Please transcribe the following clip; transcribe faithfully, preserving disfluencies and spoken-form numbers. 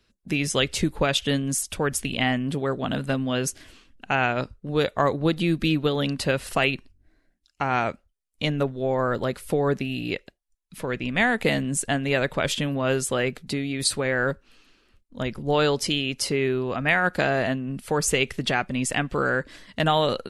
these like two questions towards the end, where one of them was, uh, w- are, would you be willing to fight uh, in the war, like for the for the Americans? And the other question was like, do you swear like loyalty to America and forsake the Japanese emperor? And all